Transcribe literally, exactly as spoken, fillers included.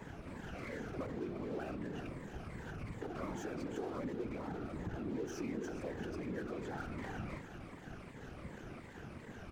But we will land it. The process has already begun. We'll see its effect as the year goes on.